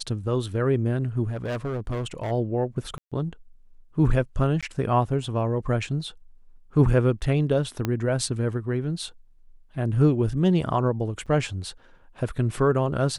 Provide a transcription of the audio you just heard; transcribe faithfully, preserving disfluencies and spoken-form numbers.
of those very men who have ever opposed all war with Scotland, who have punished the authors of our oppressions, who have obtained us the redress of every grievance, and who, with many honorable expressions, have conferred on us